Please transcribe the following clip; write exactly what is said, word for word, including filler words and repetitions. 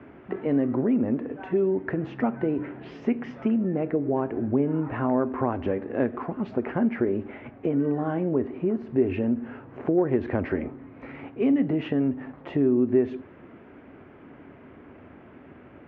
an agreement to construct a sixty megawatt wind power project across the country in line with his vision for his country. In addition to this